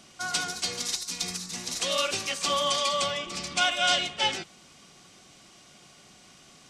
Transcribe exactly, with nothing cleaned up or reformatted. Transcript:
Porque soy Margarita.